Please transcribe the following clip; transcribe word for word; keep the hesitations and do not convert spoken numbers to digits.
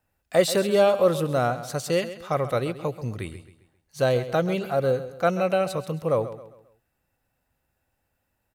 ऐश्वर्या अर्जुनआ सासे भारतारि फावखुंग्रि जाय तामिल आरो कन्नाड़ा सावथुनफोराव।